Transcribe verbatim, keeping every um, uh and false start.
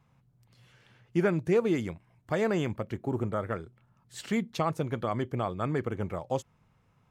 இதன் தேவையையும் பயனையும் பற்றி கூறுகின்றார்கள் ஸ்ட்ரீட் சான்ஸ் என்கின்ற அமைப்பினால் நன்மை பெறுகின்ற